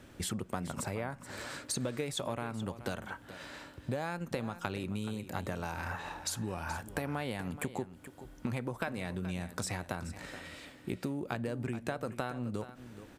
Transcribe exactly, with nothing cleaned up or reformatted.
sudut pandang saya sebagai seorang dokter. Dan tema kali ini adalah sebuah tema yang cukup menghebohkan ya dunia kesehatan. Itu ada berita tentang dok